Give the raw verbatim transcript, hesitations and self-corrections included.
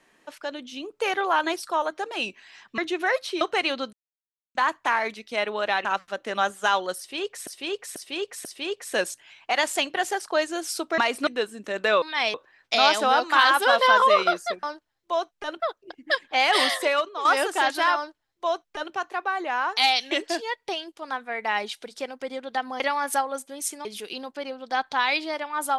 ficando o dia inteiro lá na escola também. Mas divertido. No período da tarde, que era o horário que estava tendo as aulas fixas, fixas, fixas, fixas, era sempre essas coisas super mais nudas, entendeu? Mas, Nossa, é, eu amava caso, fazer isso. Botando... É, o seu, nossa, você caso, já... Não. Botando pra trabalhar. É, nem tinha tempo, na verdade, porque no período da manhã eram as aulas do ensino médio e no período da tarde eram as aulas